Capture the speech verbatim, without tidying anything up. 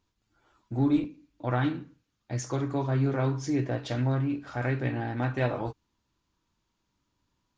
Guri, orain, Aizkorriko gailurra utzi eta txangoari jarraipena ematea dagokio.